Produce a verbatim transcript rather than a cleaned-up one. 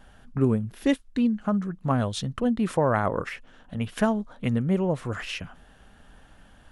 grew him fifteen hundred miles in twenty-four hours, and he fell in the middle of Russia.